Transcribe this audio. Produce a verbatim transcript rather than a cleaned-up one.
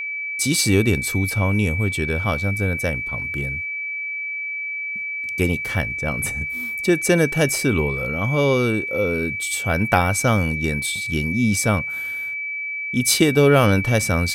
即使有点粗糙，你也会觉得他好像真的在你旁边给你看，这样子就真的太赤裸了。然后呃，传达上演演绎上，一切都让人太伤心。